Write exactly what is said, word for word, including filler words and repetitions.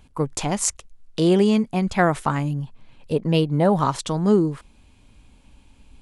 Grotesque, alien, and terrifying, it made no hostile move.